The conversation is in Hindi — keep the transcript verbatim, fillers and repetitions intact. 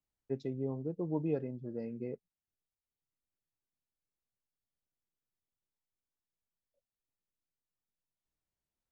चाहिए होंगे तो वो भी अरेंज हो जाएंगे।